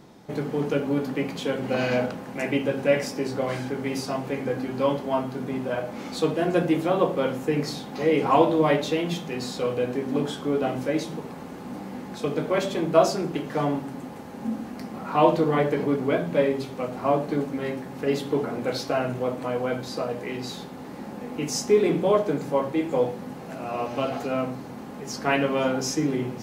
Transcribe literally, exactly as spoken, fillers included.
To put a good picture there, maybe the text is going to be something that you don't want to be there. So then the developer thinks, hey, how do I change this so that it looks good on Facebook? So the question doesn't become how to write a good web page, but how to make Facebook understand what my website is. It's still important for people, uh, but uh, it's kind of a silly